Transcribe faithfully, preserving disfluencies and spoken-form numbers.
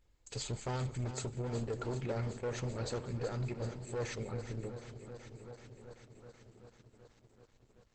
Das Verfahren findet sowohl in der Grundlagenforschung als auch in der angewandten Forschung Anwendung.